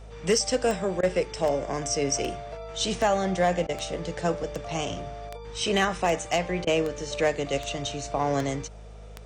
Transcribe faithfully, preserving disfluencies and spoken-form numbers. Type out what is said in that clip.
This took a horrific toll on Susie. She fell on drug addiction to cope with the pain. She now fights every day with this drug addiction she's fallen into.